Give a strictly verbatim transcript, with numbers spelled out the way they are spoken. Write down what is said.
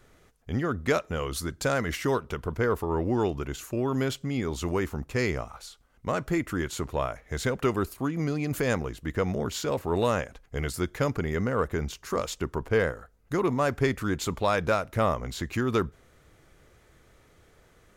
And your gut knows that time is short to prepare for a world that is four missed meals away from chaos. My Patriot Supply has helped over three million families become more self-reliant and is the company Americans trust to prepare. Go to my patriot supply dot com and secure their